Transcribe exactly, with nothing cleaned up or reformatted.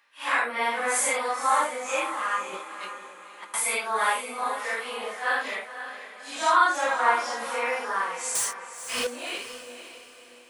Can't remember a single clause that's impacted. A single lightning bolt or peal of thunder. Your jaws are bright on fairy lights. Can you?